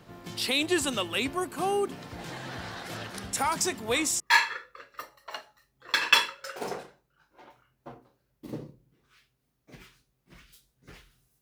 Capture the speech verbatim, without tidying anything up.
Changes in the labor code? Toxic waste...